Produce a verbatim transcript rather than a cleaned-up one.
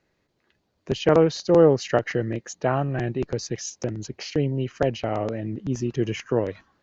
The shallow soil structure makes downland ecosystems extremely fragile and easy to destroy.